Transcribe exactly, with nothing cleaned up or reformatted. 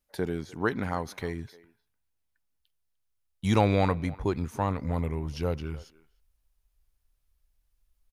to this Rittenhouse case, you don't want to be put in front of one of those judges